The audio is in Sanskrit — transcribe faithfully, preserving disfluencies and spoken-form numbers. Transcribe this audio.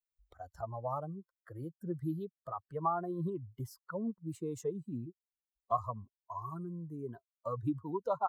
प्रथमवारं क्रेतृभिः प्राप्यमाणैः डिस्कौण्ट् विशेषैः अहम् आनन्देन अभिभूतः।